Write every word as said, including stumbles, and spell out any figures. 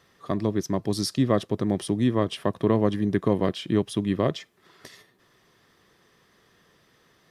handlowiec ma pozyskiwać, potem obsługiwać, fakturować, windykować i obsługiwać.